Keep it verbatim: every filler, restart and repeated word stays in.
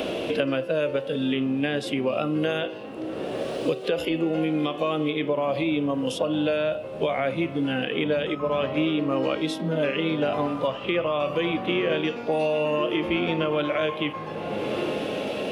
مثابة للناس وأمنا واتخذوا من مقام إبراهيم مصلى وعهدنا إلى إبراهيم وإسماعيل أن طهرا بيتي للطائفين والعاكفين